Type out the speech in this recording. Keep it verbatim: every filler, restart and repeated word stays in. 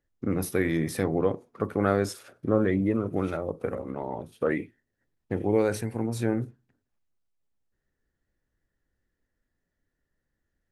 No estoy seguro. Creo que una vez lo leí en algún lado, pero no estoy seguro de esa información.